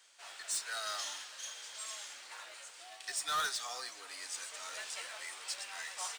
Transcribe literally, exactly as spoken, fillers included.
It's um, it's not as Hollywoody as I thought it was gonna be, which is nice.